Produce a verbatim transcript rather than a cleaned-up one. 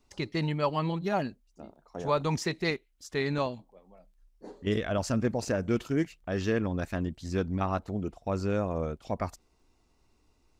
qui était numéro un mondial. Putain, tu vois, donc c'était, c'était énorme, quoi. Voilà. Et alors, ça me fait penser à deux trucs. À Gel, on a fait un épisode marathon de trois heures, euh, trois parties.